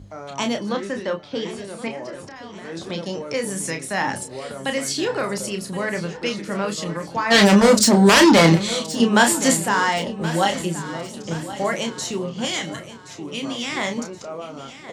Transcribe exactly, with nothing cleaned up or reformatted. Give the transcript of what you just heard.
and it looks as though Kate's Santa-style matchmaking is a success. But as Hugo receives word of a big promotion requiring a move to London, he must decide what is most important to him. In the end,